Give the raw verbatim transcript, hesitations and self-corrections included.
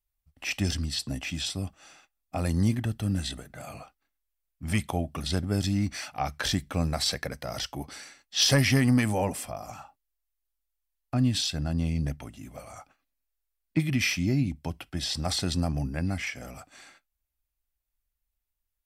Čtyřmístné číslo, ale nikdo to nezvedal. Vykoukl ze dveří a křikl na sekretářku. Sežeň mi Wolfa. Ani se na něj nepodívala. I když její podpis na seznamu nenašel,